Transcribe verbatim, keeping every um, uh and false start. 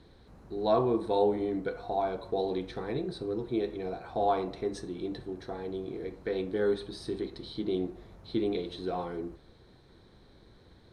lower volume but higher quality training. So we're looking at, you know, that high intensity interval training, you know, being very specific to hitting hitting each zone.